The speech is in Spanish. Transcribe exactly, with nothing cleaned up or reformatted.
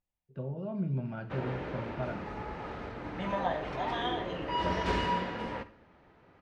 Todo, mi mamá llevó todo para mí. Mi mamá es mamá y